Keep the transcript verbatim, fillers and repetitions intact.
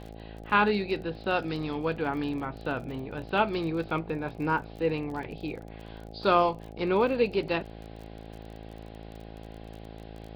How do you get the sub menu, and what do I mean by sub menu? A sub menu is something that's not sitting right here. So in order to get that